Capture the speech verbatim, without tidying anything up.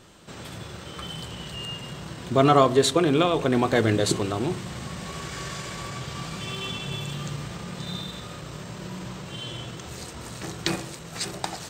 Burner of చేసుకొని ఇందులో ఒక నిమ్మకాయ పిండేసుకుందాము.